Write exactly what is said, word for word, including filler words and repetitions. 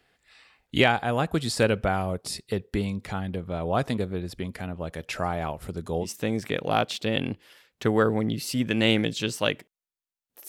Yeah, I like what you said about it being kind of, uh, well, I think of it as being kind of like a tryout for the gold. These things get latched in to where when you see the name, it's just like